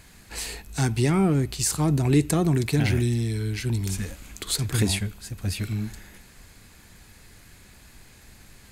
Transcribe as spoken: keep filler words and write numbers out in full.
un bien euh, qui sera dans l'état dans lequel ah je l'ai euh, je l'ai mis, tout simplement. C'est précieux, c'est précieux. Mmh.